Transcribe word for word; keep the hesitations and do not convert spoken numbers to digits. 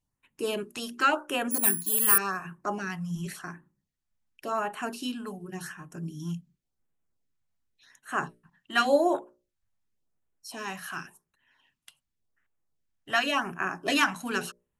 เกมตีกอล์ฟเกมสนามกีฬาประมาณนี้ค่ะก็เท่าที่รู้นะคะตัวนี้ค่ะแล้วใช่ค่ะแล้วอย่างอ่ะแล้วอย่างคุณล่ะคะ